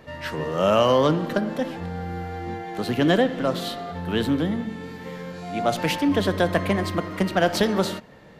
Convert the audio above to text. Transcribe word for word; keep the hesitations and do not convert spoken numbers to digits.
schwören könnte, dass ich ein Reblass gewesen bin. Ich weiß bestimmt, dass er da, da können Sie mir erzählen, was...